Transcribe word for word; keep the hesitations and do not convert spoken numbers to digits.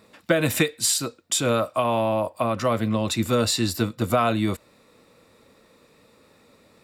benefits that uh, are, are driving loyalty versus the, the value of